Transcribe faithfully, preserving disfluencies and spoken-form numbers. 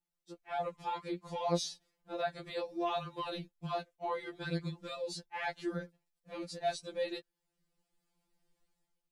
out-of-pocket costs. Now, that could be a lot of money, but are your medical bills accurate? Now, it's estimated